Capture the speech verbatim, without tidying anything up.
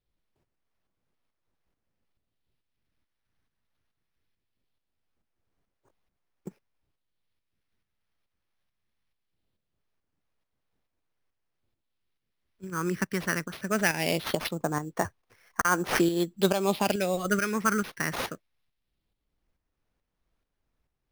No, mi fa piacere questa cosa e sì, assolutamente. Anzi, dovremmo farlo dovremmo farlo spesso.